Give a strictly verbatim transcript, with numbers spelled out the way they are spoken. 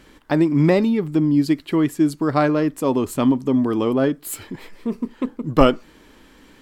I think many of the music choices were highlights, although some of them were lowlights. But